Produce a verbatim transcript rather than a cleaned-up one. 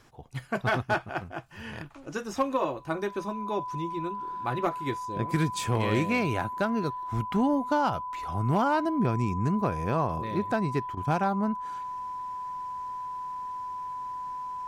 좋고. 어쨌든 선거, 당대표 선거 분위기는 많이 바뀌겠어요. 그렇죠. 예. 이게 약간 그러니까 구도가 변화하는 면이 있는 거예요. 네. 일단 이제 두 사람은